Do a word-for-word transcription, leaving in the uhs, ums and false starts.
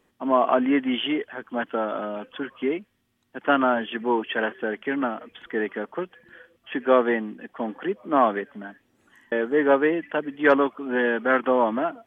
اما عالیه دیجی حکومت ترکیه هتانا جبو چرسر کرنا پسکریکا کرد چه گاوین کنکریت ناویتنه و گاوی تابی دیالوگ بردوامه